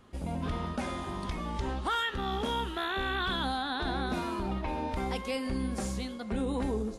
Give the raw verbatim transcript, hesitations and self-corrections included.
I'm a woman, I can sing the blues.